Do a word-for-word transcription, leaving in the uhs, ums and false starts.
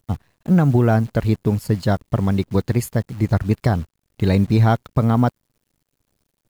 enam bulan terhitung sejak Permendikbudristek diterbitkan. Di lain pihak, pengamat